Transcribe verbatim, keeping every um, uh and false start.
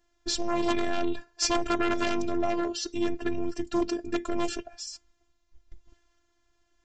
Es muy lineal, siempre verde a ondulados y entre multitud de coníferas.